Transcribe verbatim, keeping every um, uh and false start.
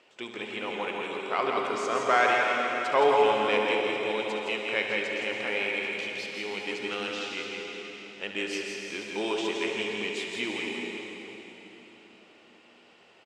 stupid and he don't want to do it. Probably because somebody told him that it was going to impact his campaign if he keeps spewing this nun shit and this, this bullshit that he's been spewing.